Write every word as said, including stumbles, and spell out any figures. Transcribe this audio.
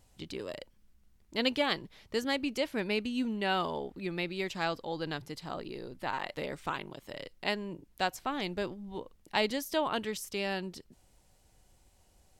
to do it. And again, this might be different. Maybe you know, you maybe your child's old enough to tell you that they're fine with it. And that's fine. But w- I just don't understand